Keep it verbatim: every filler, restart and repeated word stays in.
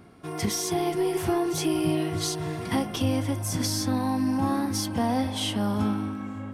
To save me from tears, I give it to someone special.